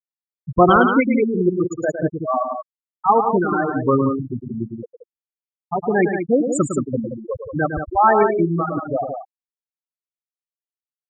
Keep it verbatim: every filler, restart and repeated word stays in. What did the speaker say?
But I'm thinking from the perspective of how can I learn to do this? How can I take something from this book and apply it in my life?